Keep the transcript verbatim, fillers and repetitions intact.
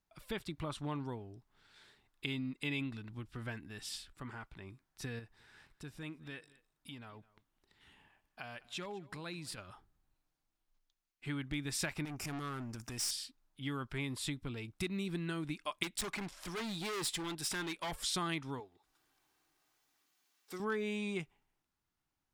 a fifty plus one rule in in England would prevent this from happening. To to think that, you know, uh, Joel Glazer, who would be the second in command of this European Super League, didn't even know the... It took him three years to understand the offside rule. Three